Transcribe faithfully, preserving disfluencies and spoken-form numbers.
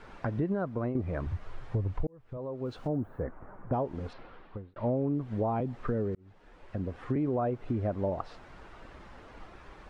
I did not blame him, for the poor fellow was homesick, doubtless, for his own wide prairies and the free life he had lost.